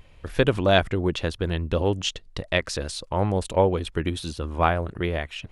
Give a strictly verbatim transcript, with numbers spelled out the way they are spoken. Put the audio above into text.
A fit of laughter which has been indulged to excess almost always produces a violent reaction.